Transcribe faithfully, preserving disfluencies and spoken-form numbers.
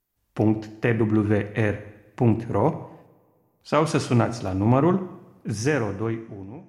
punct t w r punct r o sau să sunați la numărul zero doi unu